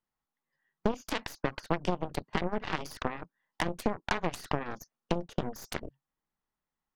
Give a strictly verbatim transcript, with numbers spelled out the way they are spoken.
These textbooks were given to Penwood High School and two other schools in Kingston.